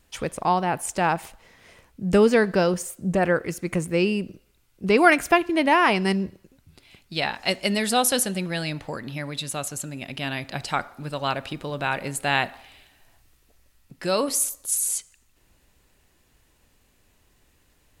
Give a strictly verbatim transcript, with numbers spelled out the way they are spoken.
Auschwitz, all that stuff. Those are ghosts that are, is because they, they weren't expecting to die. And then, yeah. And, and there's also something really important here, which is also something, again, I, I talk with a lot of people about, is that ghosts